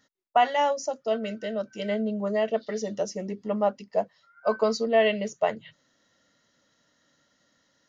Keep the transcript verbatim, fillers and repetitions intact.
Palaos actualmente no tiene ninguna representación diplomática o consular en España.